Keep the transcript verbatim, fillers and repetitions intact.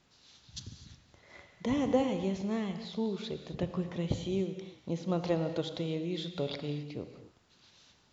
Да, да, я знаю, слушай, ты такой красивый, несмотря на то, что я вижу только YouTube.